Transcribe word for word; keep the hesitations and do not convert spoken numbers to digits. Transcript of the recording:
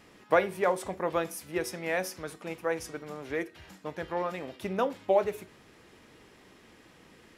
vai enviar os comprovantes via S M S, mas o cliente vai receber do mesmo jeito, não tem problema nenhum. O que não pode é ficar